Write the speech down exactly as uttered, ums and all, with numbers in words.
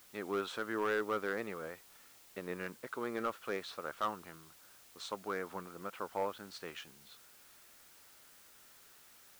It was February weather anyway, and in an echoing enough place that I found him, the subway of one of the metropolitan stations.